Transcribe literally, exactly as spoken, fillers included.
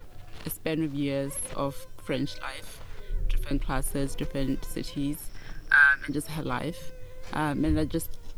a span of years of French life, different classes, different cities, um, and just her life. Um, and I just